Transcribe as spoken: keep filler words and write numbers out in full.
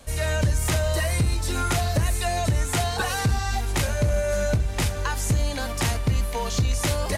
Girl is so dangerous. That girl is a bad girl. I've seen her type before. She's so